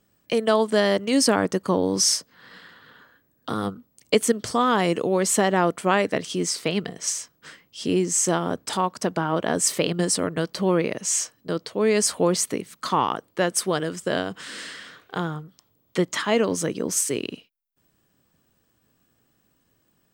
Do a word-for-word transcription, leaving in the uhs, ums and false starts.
in all the news articles, um, it's implied or said outright that he's famous. He's uh, talked about as famous or notorious. Notorious horse thief caught. That's one of the um, the titles that you'll see.